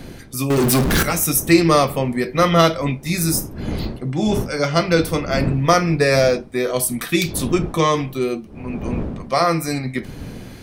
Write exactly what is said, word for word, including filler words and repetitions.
so, so krasses Thema von Vietnam hat. Und dieses Buch äh, handelt von einem Mann, der, der aus dem Krieg zurückkommt äh, und, und wahnsinnige